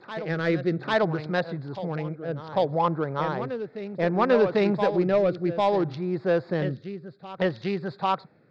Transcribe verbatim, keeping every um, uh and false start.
and I've entitled this message this morning, it's called Wandering Eyes. And one of the things, and one of the things that we know as we follow Jesus, and as Jesus talks